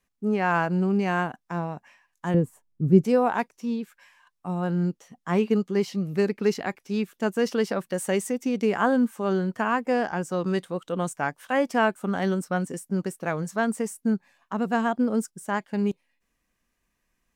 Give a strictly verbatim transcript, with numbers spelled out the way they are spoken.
Ja, nun ja, äh, als Video aktiv und eigentlich wirklich aktiv tatsächlich auf der SkyCity die allen vollen Tage, also Mittwoch, Donnerstag, Freitag von einundzwanzigsten bis dreiundzwanzigsten Aber wir haben uns gesagt, wenn